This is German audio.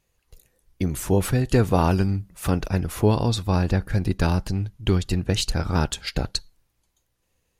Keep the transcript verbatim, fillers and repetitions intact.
Im Vorfeld der Wahlen fand eine Vorauswahl der Kandidaten durch den Wächterrat statt.